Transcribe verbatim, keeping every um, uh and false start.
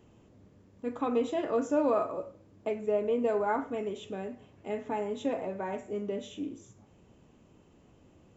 the commission also will examine the wealth management and financial advice industries